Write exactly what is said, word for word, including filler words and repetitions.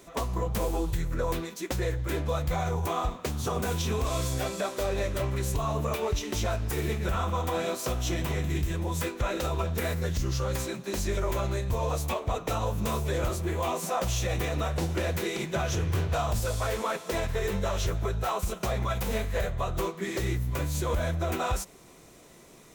Попробовал диплом и теперь предлагаю вам. Все началось, когда коллега прислал в рабочий чат телеграмма мое сообщение в виде музыкального трека. Чужой синтезированный голос попадал в ноты, разбивал сообщение на куплеты и даже пытался поймать некое, и даже пытался поймать некое подобие рифмы. Все это нас